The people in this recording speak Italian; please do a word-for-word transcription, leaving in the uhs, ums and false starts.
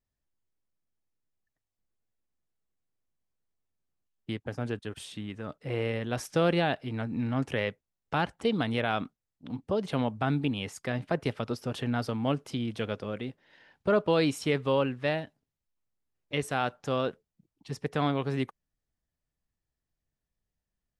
Sì, il personaggio è già uscito. E la storia, in- inoltre, parte in maniera un po', diciamo, bambinesca. Infatti ha fatto storcere il naso a molti giocatori. Però poi si evolve. Esatto. Ci aspettavamo qualcosa di